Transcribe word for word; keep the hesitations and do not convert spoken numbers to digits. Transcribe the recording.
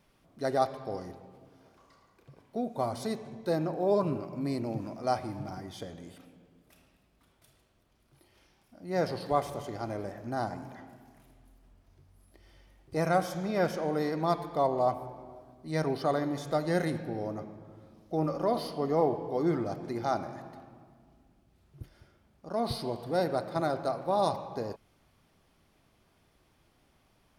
Ja jatkoi, kuka sitten on minun lähimmäiseni? Jeesus vastasi hänelle näin. Eräs mies oli matkalla Jerusalemista Jerikoon, kun rosvojoukko yllätti hänet. Rosvot veivät häneltä vaatteet